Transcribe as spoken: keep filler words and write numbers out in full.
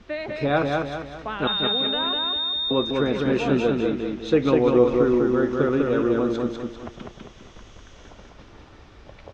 cast. All of the transmissions and the signal will go through very clearly. Everyone's